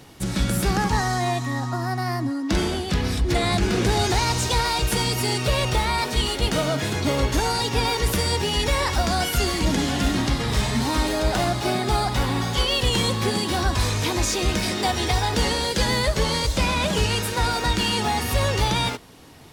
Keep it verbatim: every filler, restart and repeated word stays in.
涙は